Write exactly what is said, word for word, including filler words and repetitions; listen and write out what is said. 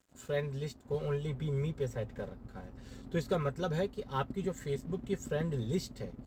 Friend list को only B मी पे set कर रखा है। तो इसका मतलब है कि आपकी जो फेसबुक की फ्रेंड लिस्ट है